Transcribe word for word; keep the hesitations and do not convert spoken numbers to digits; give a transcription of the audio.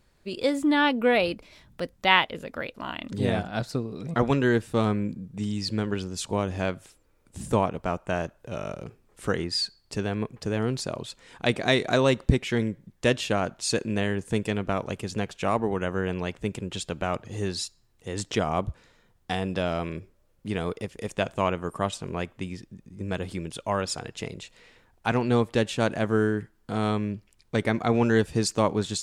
is not great, but that is a great line. Yeah, yeah, absolutely. I wonder if um, these members of the squad have thought about that uh, phrase to them, to their own selves. I, I, I like picturing Deadshot sitting there thinking about like his next job or whatever, and like thinking just about his his job, and um, you know, if if that thought ever crossed him, like these metahumans are a sign of change. I don't know if Deadshot ever um, like I'm, I wonder if his thought was just